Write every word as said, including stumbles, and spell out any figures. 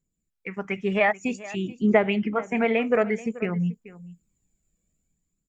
Eu vou ter que reassistir. Ainda bem que você me lembrou desse filme.